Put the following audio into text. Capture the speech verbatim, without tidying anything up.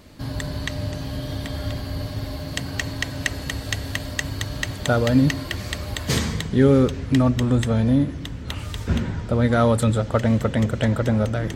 थाहा भयो नि यो नट ब्लुज भयो नि तपाईको आवाज हुन्छ कट्याङ कट्याङ कट्याङ कट्याङ गर्दा